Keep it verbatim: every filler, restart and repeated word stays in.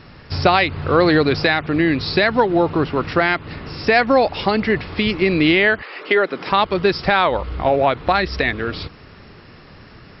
site earlier this afternoon. Several workers were trapped several hundred feet in the air here at the top of this tower, all while bystanders